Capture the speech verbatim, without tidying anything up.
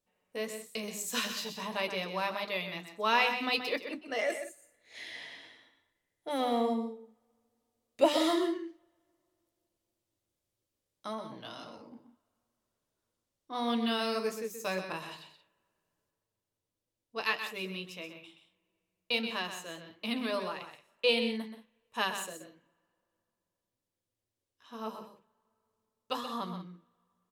This is such a bad idea. Why am I doing this? Why am I doing this? Oh. Bum. Oh no. Oh no, this is so bad. We're actually meeting in person, in real life, in person. Oh. Bum.